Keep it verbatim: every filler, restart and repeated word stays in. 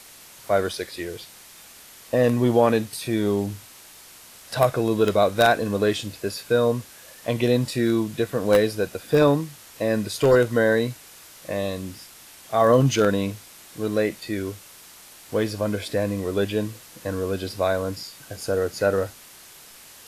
five or six years. And we wanted to talk a little bit about that in relation to this film and get into different ways that the film and the story of Mary and our own journey relate to ways of understanding religion and religious violence, et cetera, et cetera.